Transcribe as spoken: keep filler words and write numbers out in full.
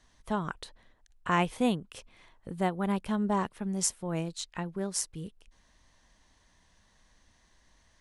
thought, I think, that when I come back from this voyage I will speak.